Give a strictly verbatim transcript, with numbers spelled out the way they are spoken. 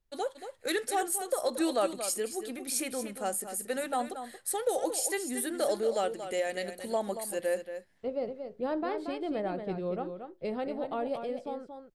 Ölüm tanrısına da adıyorlar bu kişileri. Bu gibi bir şeydi onun felsefesi. Ben öyle anladım. Sonra da o, o kişilerin yüzünü de alıyorlardı bir de yani hani kullanmak üzere. Evet. Yani ben şeyi de merak ediyorum. E, hani bu Arya en son